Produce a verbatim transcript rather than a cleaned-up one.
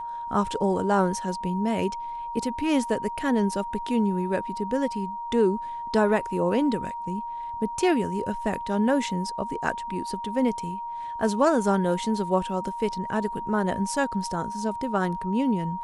after all allowance has been made, it appears that the canons of pecuniary reputability do, directly or indirectly, materially affect our notions of the attributes of divinity, as well as our notions of what are the fit and adequate manner and circumstances of divine communion.